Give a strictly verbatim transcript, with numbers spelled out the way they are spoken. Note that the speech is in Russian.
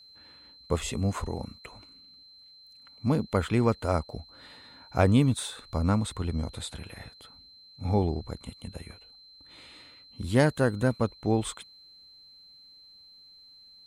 по всему фронту. Мы пошли в атаку, а немец по нам из пулемета стреляет. Голову поднять не дает. Я тогда подполз к